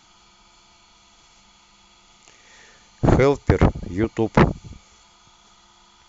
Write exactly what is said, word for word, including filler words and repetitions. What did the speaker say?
хелпер ютуб